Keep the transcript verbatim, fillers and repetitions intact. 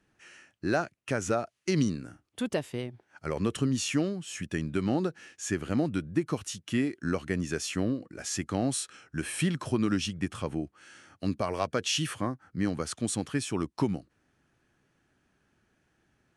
La Casa Emine. Tout à fait. Alors notre mission, suite à une demande, c'est vraiment de décortiquer l'organisation, la séquence, le fil chronologique des travaux. On ne parlera pas de chiffres, hein, mais on va se concentrer sur le comment.